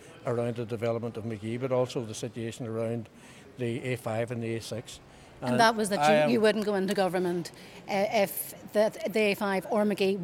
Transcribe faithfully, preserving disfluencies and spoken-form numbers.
around the development of Magee, but also the situation around the A five and the A six. And, and that was that you, you wouldn't go into government uh, if the, the A five or Magee